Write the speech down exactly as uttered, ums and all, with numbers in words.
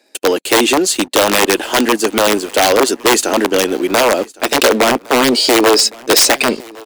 occasions. He donated hundreds of millions of dollars, at least one hundred million that we know of. I think at one point he was the second